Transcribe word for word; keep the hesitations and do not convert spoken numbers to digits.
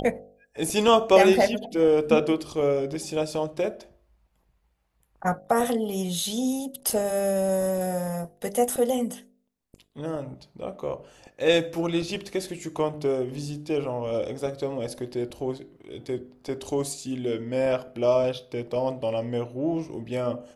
Et sinon, à part T'aimerais l'Égypte, bien. euh, t'as d'autres euh, destinations en tête? À part l'Égypte, euh, peut-être l'Inde. L'Inde, d'accord. Et pour l'Égypte, qu'est-ce que tu comptes euh, visiter, genre, euh, exactement? Est-ce que t'es trop, t'es, t'es trop style mer, plage, détente dans la mer Rouge, ou bien